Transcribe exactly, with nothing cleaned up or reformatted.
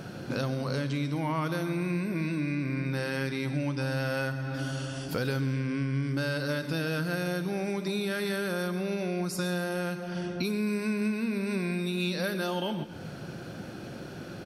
أو أجد على النار هدى فلما أتاها نودي يا موسى إني أنا رب